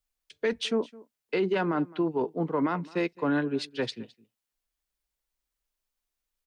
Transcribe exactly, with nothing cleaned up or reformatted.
Despecho, ella mantuvo un romance con Elvis Presley.